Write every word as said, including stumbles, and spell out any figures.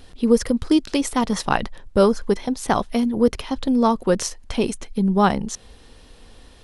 He was completely satisfied both with himself and with Captain Lockwood's taste in wines.